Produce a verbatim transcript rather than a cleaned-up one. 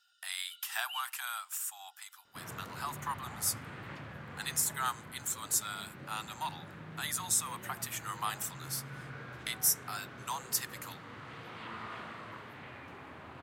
a care worker for people with mental health problems, an Instagram influencer, and a model. Uh, he's also a practitioner of mindfulness. It's a non-typical